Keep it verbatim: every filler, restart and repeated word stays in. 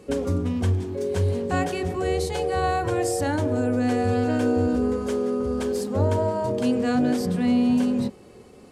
I keep wishing I were somewhere else, walking down a strange